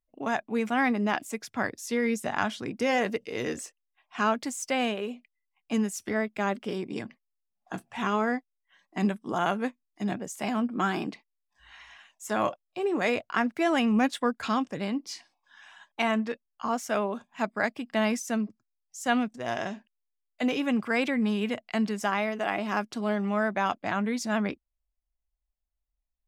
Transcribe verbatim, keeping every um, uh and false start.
what we learned in that six-part series that Ashley did is how to stay in the spirit God gave you of power and of love and of a sound mind. So anyway, I'm feeling much more confident and also have recognized some some of the, an even greater need and desire that I have to learn more about boundaries. And I'm